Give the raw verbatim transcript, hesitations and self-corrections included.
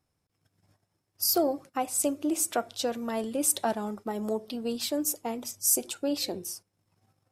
So I simply structure my list around my motivations and situations.